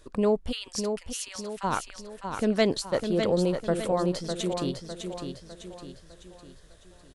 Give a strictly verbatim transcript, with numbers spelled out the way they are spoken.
no pains, no pains, no fact, convinced that he had only performed his duty.